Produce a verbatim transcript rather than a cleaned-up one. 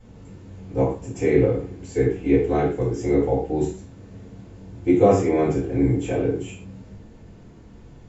Doctor Taylor said he applied for the Singapore post because he wanted a new challenge.